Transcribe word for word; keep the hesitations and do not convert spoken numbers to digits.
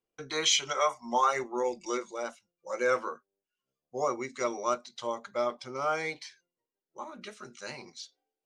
edition of My World, Live, Laugh, Whatever. Boy, we've got a lot to talk about tonight. A lot of different things.